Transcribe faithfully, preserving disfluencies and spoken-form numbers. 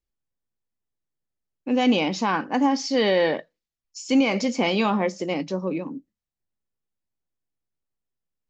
用在脸上，那它是洗脸之前用还是洗脸之后用？